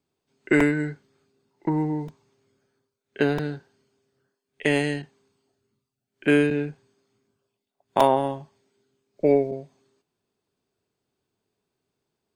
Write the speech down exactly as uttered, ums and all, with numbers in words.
Ö, U, Ö, E, Ö, A, O.